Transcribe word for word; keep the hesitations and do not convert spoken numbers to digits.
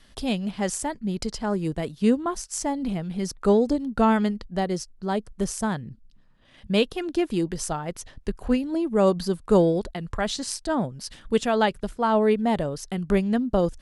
king has sent me to tell you that you must send him his golden garment that is like the sun. Make him give you, besides, the queenly robes of gold and precious stones, which are like the flowery meadows, and bring them both